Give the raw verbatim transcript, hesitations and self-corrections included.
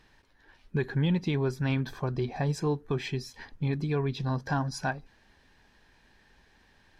The community was named for the hazel bushes near the original town site.